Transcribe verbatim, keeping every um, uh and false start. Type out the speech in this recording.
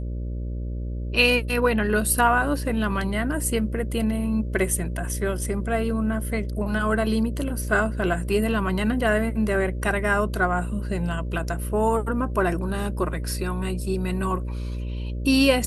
Eh, bueno, los sábados en la mañana siempre tienen presentación, siempre hay una, fe- una hora límite, los sábados a las diez de la mañana ya deben de haber cargado trabajos en la plataforma por alguna corrección allí menor. Y